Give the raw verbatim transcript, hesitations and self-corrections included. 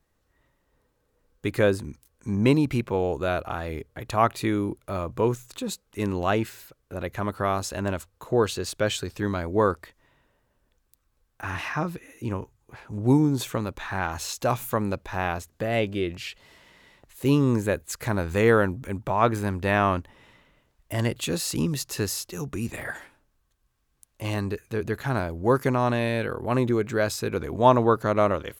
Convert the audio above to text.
Because many people that I, I talk to, uh, both just in life that I come across, and then of course, especially through my work, I have, you know, wounds from the past, stuff from the past, baggage, things that's kind of there and, and bogs them down. And it just seems to still be there. And they're, they're kind of working on it or wanting to address it, or they want to work on it, or they've